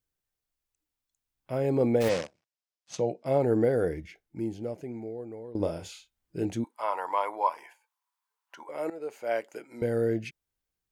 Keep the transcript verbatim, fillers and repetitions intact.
I am a man, so honor marriage means nothing more nor less than to honor my wife, to honor the fact that marriage